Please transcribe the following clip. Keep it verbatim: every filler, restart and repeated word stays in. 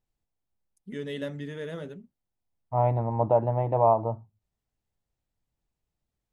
Yöneylem biri veremedim. Aynen, modellemeyle bağlı.